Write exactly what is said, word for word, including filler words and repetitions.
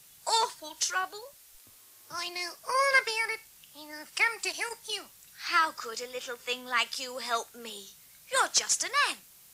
awful trouble. I know all about it, and I've come to help you. How could a little thing like you help me? You're just an ant.